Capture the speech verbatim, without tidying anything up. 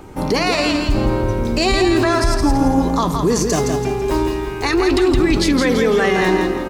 Day in the School of Wisdom. And we do greet you, Radio Land.